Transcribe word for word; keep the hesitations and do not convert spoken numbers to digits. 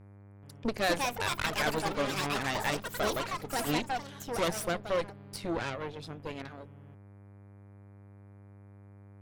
Because okay, I, I, I wasn't going home and I, I felt like I could sleep. So I slept for like two hours or something and I was